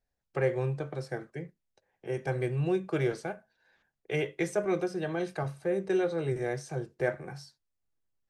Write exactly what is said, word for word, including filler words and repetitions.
pregunta para hacerte, eh, también muy curiosa. Eh, esta pregunta se llama el café de las realidades alternas.